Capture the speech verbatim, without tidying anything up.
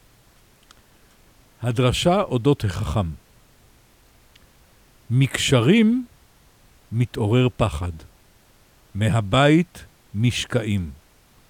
הדרשה אודות החכם. מקשרים מתעורר פחד, מהבית משקעים.